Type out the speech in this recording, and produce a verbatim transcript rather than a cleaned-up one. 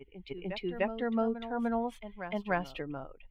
into vector mode terminals and raster mode.